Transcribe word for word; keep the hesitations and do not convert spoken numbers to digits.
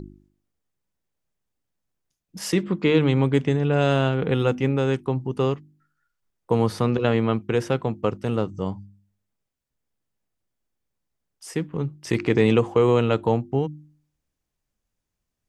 Sí, porque es el mismo que tiene la, en la tienda del computador, como son de la misma empresa, comparten las dos. Sí, pues, si es que tenéis los juegos en la compu,